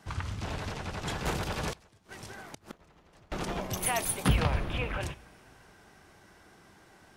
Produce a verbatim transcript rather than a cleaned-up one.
Tag secure. Kill confirmed.